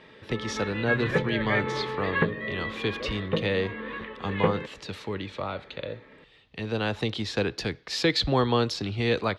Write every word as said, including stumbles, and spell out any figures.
I think he said another three months from, you know, fifteen K a month to forty-five K. And then I think he said it took six more months and he hit like